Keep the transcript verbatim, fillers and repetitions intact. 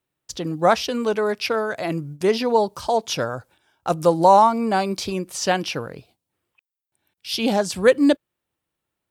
in Russian literature and visual culture of the long nineteenth century. She has written